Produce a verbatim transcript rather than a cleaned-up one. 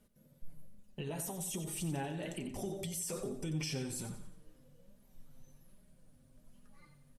L'ascension finale est propice aux puncheuses.